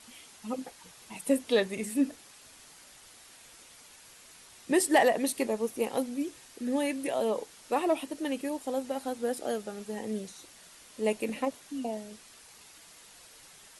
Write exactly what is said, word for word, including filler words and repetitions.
أهو، احساس لذيذ. مش لا لا مش كده، بص يعني قصدي ان هو يبدي اه بصراحه لو حطيت مانيكير وخلاص بقى خلاص بلاش قرف بقى ما تزهقنيش. لكن حاسه